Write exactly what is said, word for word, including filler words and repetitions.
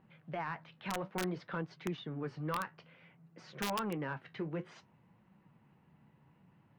that California's Constitution was not strong enough to withstand